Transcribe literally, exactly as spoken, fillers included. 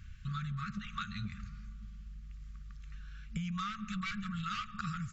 तुम्हारी बात नहीं मानेंगे। ईमान के बाद जब लाख का हर्फ